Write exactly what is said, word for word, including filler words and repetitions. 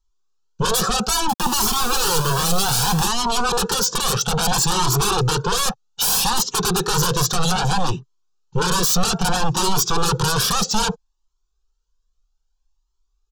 Но не хватало подозреваемого не сжигания его на костре, чтобы, если он сгорит дотла, счесть это доказательство его вины. Мы рассматриваем таинственное происшествие